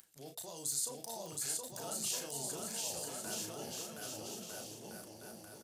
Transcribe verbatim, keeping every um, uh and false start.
We'll close. It's so close. It's so gun show. Gun show.